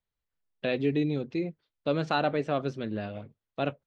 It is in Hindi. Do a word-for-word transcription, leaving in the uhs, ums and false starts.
ट्रेजेडी नहीं होती, तो हमें सारा पैसा वापस मिल जाएगा। पर